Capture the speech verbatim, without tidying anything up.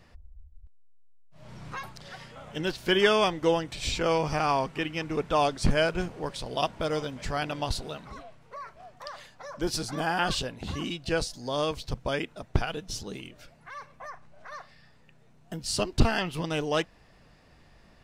In this video, I'm going to show how getting into a dog's head works a lot better than trying to muscle him. This is Nash, and he just loves to bite a padded sleeve. And sometimes when they like